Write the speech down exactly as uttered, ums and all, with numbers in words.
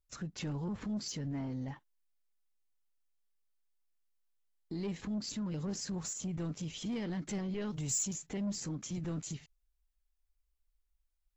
Structure fonctionnelle. Les fonctions et ressources identifiées à l'intérieur du système sont identifiées.